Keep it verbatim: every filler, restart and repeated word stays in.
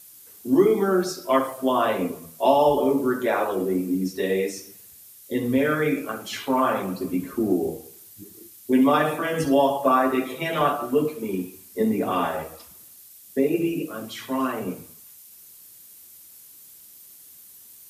Rumors are flying all over Galilee these days. And Mary, I'm trying to be cool. When my friends walk by, they cannot look me in the eye. Baby, I'm trying.